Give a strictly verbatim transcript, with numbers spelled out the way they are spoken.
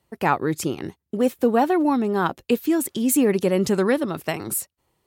workout routine. With the weather warming up, it feels easier to get into the rhythm of things.